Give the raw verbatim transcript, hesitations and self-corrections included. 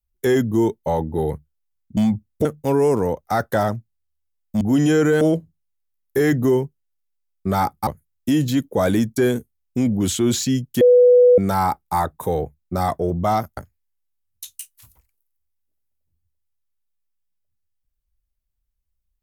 ego ọgụ, mpụ nrụrụ aka, gụnyere ego na iji kwalite nguzosi ike na akụ na ụba.